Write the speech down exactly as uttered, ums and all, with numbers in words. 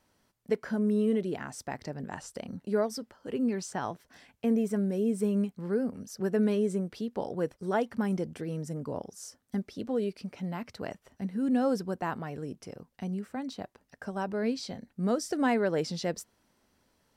the community aspect of investing. You're also putting yourself in these amazing rooms with amazing people with like-minded dreams and goals and people you can connect with. And who knows what that might lead to? A new friendship, a collaboration. Most of my relationships,